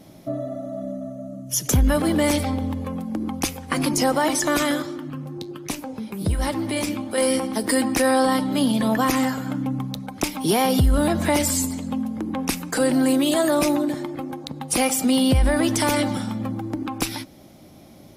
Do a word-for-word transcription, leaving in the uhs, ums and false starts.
September we met, I could tell by your smile. You hadn't been with a good girl like me in a while. Yeah, you were impressed, couldn't leave me alone. Text me every time